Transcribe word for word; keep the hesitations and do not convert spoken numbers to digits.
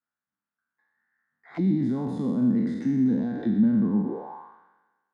He is also an extremely active member of